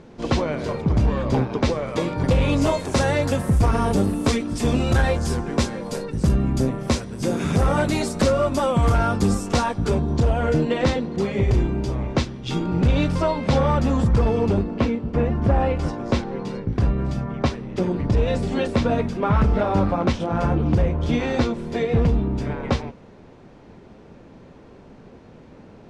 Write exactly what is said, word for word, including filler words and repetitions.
The world, the world, the world. Ain't no thing to find a freak tonight. The honey's come around just like a turning wheel. You need someone who's gonna keep it tight. Don't disrespect my love, I'm trying to make you feel